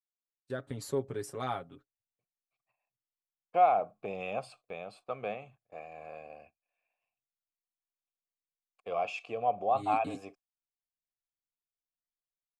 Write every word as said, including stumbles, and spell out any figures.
Já pensou por esse lado? Cara, penso, penso também. É, eu acho que é uma boa E, e- análise.